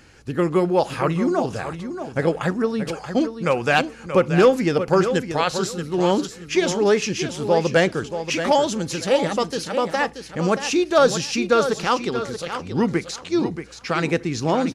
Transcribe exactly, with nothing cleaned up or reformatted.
They're going to go, well, how do you know that? How do you know that? I go, I really I go, don't I really know that. Know but that. Nilvia, the but person Nilvia, that processes the loans, she has relationships with all the bankers. She calls them and says, hey, how about this? How about that? And what she does is she does the calculus. It's like a Rubik's Cube trying to get these loans.